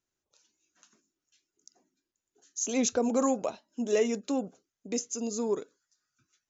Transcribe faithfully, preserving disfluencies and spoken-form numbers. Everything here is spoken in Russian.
слишком грубо для youtube без цензуры